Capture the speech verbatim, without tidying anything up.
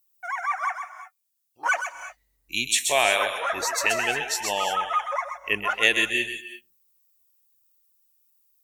Each file is ten minutes long and edited